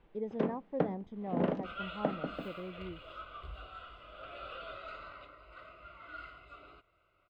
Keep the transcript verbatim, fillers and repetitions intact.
It is enough for them to know it has been harnessed for their use.